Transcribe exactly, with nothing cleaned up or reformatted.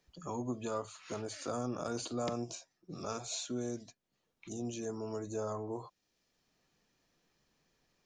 Ibihugu bya Afghanistan, Iceland na Suède byinjiye mu muryango.